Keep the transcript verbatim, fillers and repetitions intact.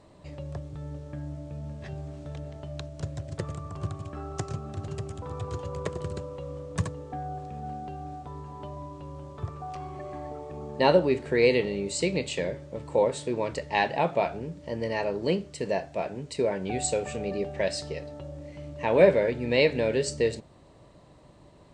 Now that we've created a new signature, of course, we want to add our button and then add a link to that button to our new social media press kit. However, you may have noticed there's